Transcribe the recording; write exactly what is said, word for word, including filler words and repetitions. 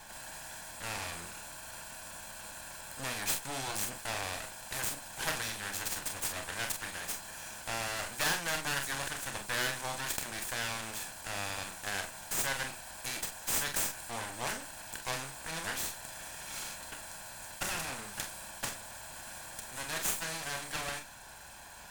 um, one of your spools uh, has hardly any resistance whatsoever. That's pretty nice. Uh, that number, if you're looking for the bearing holders, can be found um, at seven eight six four one on Thingiverse. The next thing I'm going